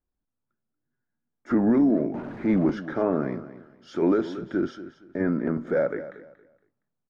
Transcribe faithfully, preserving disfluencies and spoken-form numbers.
To rule he was kind, solicitous, and emphatic.